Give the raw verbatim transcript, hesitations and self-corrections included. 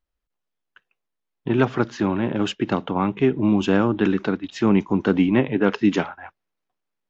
Nella frazione è ospitato anche un museo delle tradizioni contadine ed artigiane.